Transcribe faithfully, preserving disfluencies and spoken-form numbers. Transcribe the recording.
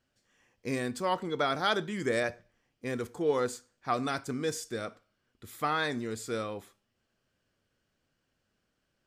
and talking about how to do that, and of course, how not to misstep, to find yourself